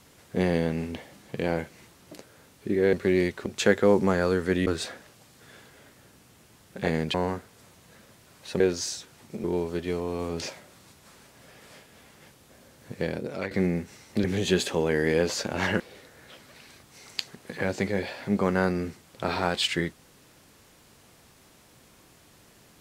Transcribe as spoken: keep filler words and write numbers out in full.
And yeah, you guys are pretty cool. Check out my other videos, and uh, some of his cool videos. Yeah, I can. It's just hilarious. I, yeah, I think I, I'm going on a hot streak.